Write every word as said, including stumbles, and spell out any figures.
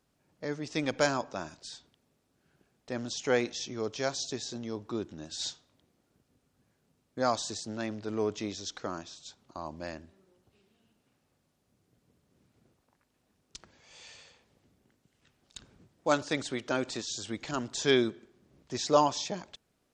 Everything about that demonstrates your justice and your goodness. We ask this in the name of the Lord Jesus Christ. Amen. One of the things we've noticed as we come to this last chapter